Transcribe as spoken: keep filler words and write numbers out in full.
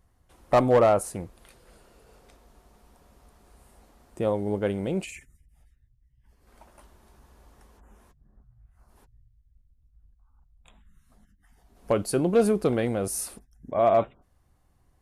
Pra morar assim. Tem algum lugar em mente? Pode ser no Brasil também, mas a,